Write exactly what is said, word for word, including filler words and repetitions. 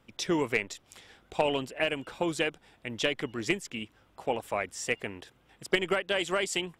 two event. Poland's Adam Kozeb and Jacob Brzezinski qualified second. It's been a great day's racing.